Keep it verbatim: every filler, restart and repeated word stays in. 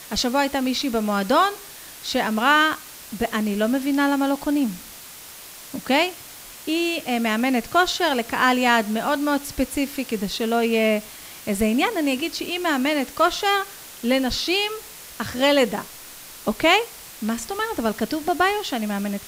השבוע הייתה מישהי במועדון שאמרה, אני לא מבינה למה לא קונים. אוקיי? היא מאמנת כושר לקהל יעד מאוד מאוד ספציפי, כדי שלא יהיה איזה עניין. אני אגיד שהיא מאמנת כושר לנשים אחרי לידה. אוקיי? מה זאת אומרת? אבל כתוב בביו שאני מאמנת